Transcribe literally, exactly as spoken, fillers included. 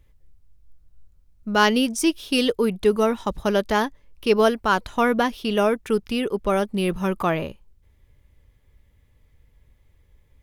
বাণিজ্যিক শিল উদ্যোগৰ সফলতা কেৱল পাথৰ বা শিলৰ ত্ৰুটিৰ ওপৰত নিৰ্ভৰ কৰে।